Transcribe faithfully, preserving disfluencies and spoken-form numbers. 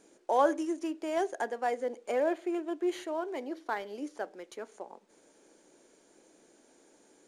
all these details, otherwise an error field will be shown when you finally submit your form.